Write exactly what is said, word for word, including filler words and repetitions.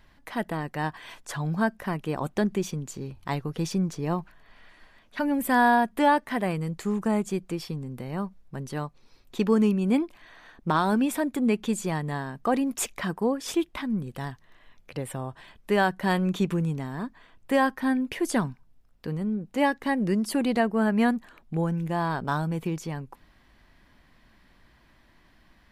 하다가 정확하게 어떤 뜻인지 알고 계신지요? 형용사 뜨악하다에는 두 가지 뜻이 있는데요. 먼저 기본 의미는 마음이 선뜻 내키지 않아 꺼림칙하고 싫답니다. 그래서 뜨악한 기분이나 뜨악한 표정 또는 뜨악한 눈초리라고 하면 뭔가 마음에 들지 않고